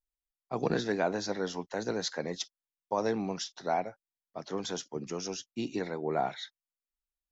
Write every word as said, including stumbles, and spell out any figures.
Algunes vegades els resultats de l'escaneig poden mostrar patrons esponjosos i irregulars.